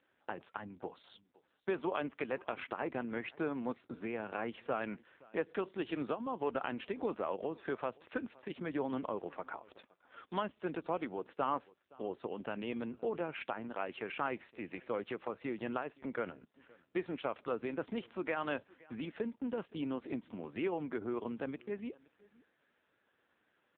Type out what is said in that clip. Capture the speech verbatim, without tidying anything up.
als ein Bus. Wer so ein Skelett ersteigern möchte, muss sehr reich sein. Erst kürzlich im Sommer wurde ein Stegosaurus für fast fünfzig Millionen Euro verkauft. Meist sind es Hollywood-Stars, große Unternehmen oder steinreiche Scheichs, die sich solche Fossilien leisten können. Wissenschaftler sehen das nicht so gerne. Sie finden, dass Dinos ins Museum gehören, damit wir sie